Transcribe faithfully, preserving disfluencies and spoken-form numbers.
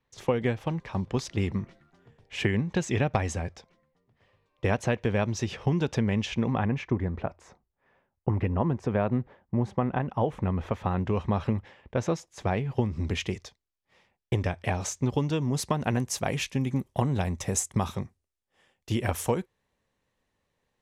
Folge von Campus Leben. Schön, dass ihr dabei seid. Derzeit bewerben sich hunderte Menschen um einen Studienplatz. Um genommen zu werden, muss man ein Aufnahmeverfahren durchmachen, das aus zwei Runden besteht. In der ersten Runde muss man einen zweistündigen Online-Test machen. Die Erfolg